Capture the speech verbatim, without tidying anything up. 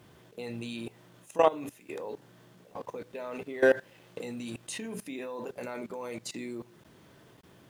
in the from field. I'll click down here in the to field, and I'm going to